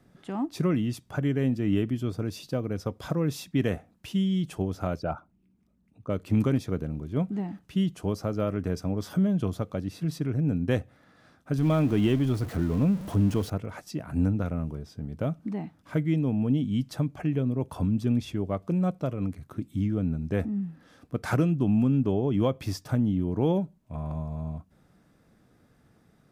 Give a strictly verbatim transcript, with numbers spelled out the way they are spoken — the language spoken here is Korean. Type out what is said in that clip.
그렇죠? 칠월 이십팔일에 이제 예비 조사를 시작을 해서 팔월 십일에 피조사자, 그러니까 김건희 씨가 되는 거죠. 네. 피조사자를 대상으로 서면 조사까지 실시를 했는데, 하지만 그 예비 조사 결론은 본 조사를 하지 않는다라는 거였습니다. 네. 학위 논문이 이천팔년으로 검증 시효가 끝났다라는 게 그 이유였는데, 음. 뭐 다른 논문도 이와 비슷한 이유로 어,